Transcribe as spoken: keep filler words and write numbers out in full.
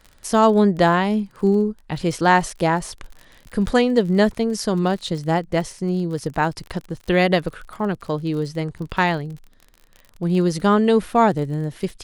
saw one die who, at his last gasp, complained of nothing so much as that destiny was about to cut the thread of a chronicle he was then compiling, when he was gone no farther than the fifteenth